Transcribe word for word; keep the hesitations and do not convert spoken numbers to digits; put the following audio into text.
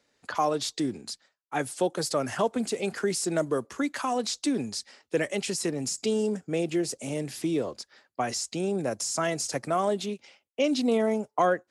college students. I've focused on helping to increase the number of pre-college students that are interested in STEAM majors and fields. By STEAM, that's science, technology, engineering, art,